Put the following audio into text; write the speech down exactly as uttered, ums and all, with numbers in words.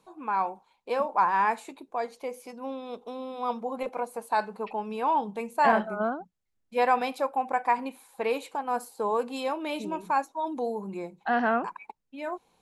normal. Eu acho que pode ter sido um, um hambúrguer processado que eu comi ontem, sabe? Aham, Geralmente eu compro a carne fresca no açougue e eu mesma sim. faço o hambúrguer. Aham. E eu